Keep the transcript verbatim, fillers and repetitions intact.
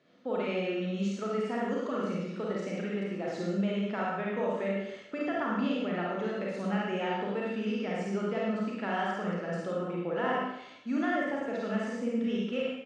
por el ministro de Salud con los científicos del Centro de Investigación Médica Berghofer, cuenta también con el apoyo de personas de alto perfil que han sido diagnosticadas con el trastorno bipolar. Y una de estas personas es Enrique,